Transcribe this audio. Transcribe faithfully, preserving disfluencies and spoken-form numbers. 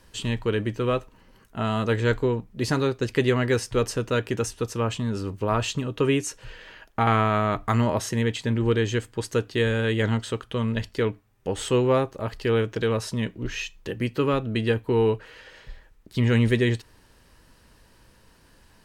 jako debitovat. A, takže jako, když se na to teďka dívám, jaká situace, tak je ta situace vážně zvláštní o to víc. A ano, asi největší ten důvod je, že v podstatě Jan Haksok to nechtěl posouvat a chtěl tedy vlastně už debitovat, byť jako tím, že oni věděli, že